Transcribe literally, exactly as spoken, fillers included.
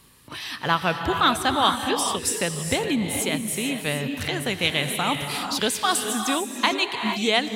Alors, pour en savoir plus sur cette belle initiative euh, très intéressante, je reçois en studio Annick Viel,